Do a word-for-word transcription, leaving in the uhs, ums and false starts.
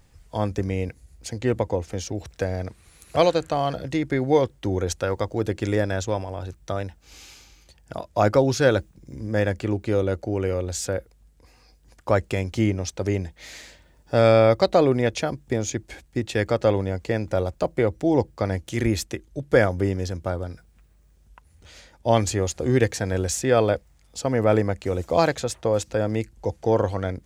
antimiin sen kilpagolfin suhteen. Aloitetaan D P World Tourista, joka kuitenkin lienee suomalaisittain aika useille meidänkin lukijoille ja kuulijoille se kaikkein kiinnostavin. Catalunya Championship P G A Catalunian kentällä Tapio Pulkkanen kiristi upean viimeisen päivän ansiosta yhdeksännelle sijalle. Sami Välimäki oli kahdeksastoista ja Mikko Korhonen